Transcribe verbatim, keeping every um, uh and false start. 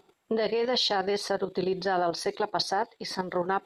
Degué deixar d'ésser utilitzada al segle passat i s'enrunà